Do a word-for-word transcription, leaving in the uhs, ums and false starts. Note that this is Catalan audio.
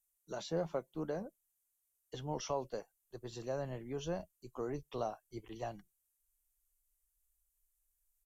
La seva factura és molt solta, de pinzellada nerviosa i colorit clar i brillant.